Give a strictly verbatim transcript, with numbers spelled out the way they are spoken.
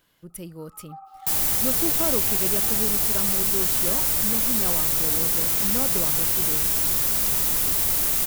rute igoti. Rũhuho rũkĩgeria kũhurutĩra mũndũ ũcio na hinya waguo wothe, no ndwahotire.